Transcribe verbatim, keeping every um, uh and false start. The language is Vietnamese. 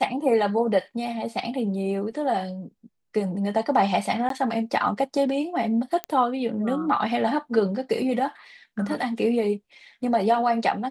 sản thì là vô địch nha, hải sản thì nhiều, tức là kì- người ta có bày hải sản đó, xong em chọn cách chế biến mà em thích thôi, ví dụ nướng Ờ. mọi hay là hấp gừng cái kiểu gì đó, mình thích Ờ. ăn kiểu gì. Nhưng mà do quan trọng nó